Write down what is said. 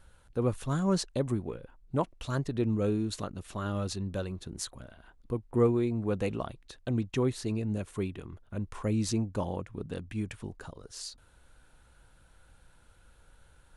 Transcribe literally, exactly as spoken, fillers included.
There were flowers everywhere, not planted in rows like the flowers in Bellington Square, but growing where they liked and rejoicing in their freedom and praising God with their beautiful colours.